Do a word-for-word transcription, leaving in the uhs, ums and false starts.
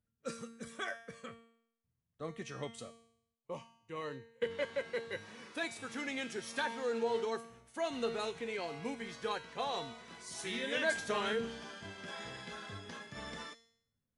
Don't get your hopes up. Oh, darn. Thanks for tuning in to Statler and Waldorf from the balcony on movies dot com. See you next time.